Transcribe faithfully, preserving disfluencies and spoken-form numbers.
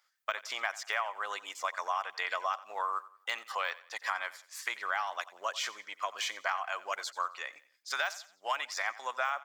But a team at scale really needs like a lot of data, a lot more input to kind of figure out like what should we be publishing about and what is working. So that's one example of that.